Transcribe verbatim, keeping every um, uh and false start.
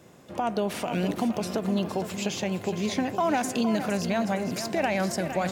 odpadów, kompostowników w przestrzeni publicznej oraz innych rozwiązań wspierających właśnie